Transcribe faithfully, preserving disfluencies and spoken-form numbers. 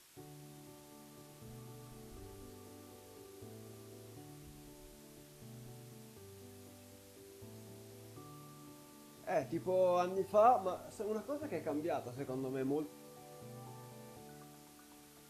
Eh, tipo anni fa, ma se- una cosa che è cambiata secondo me molto